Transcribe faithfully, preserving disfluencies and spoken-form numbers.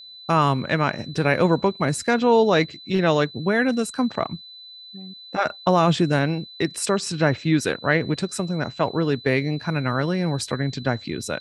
Um, am I, did I overbook my schedule? Like, you know, like, where did this come from? Right. That allows you then, it starts to diffuse it, right? We took something that felt really big and kind of gnarly, and we're starting to diffuse it.